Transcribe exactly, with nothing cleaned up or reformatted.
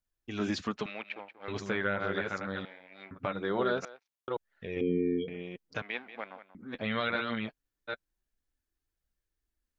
y los disfruto mucho. Me gusta ir a relajarme un par de horas. Eh, también, bueno, a mí me agrada mi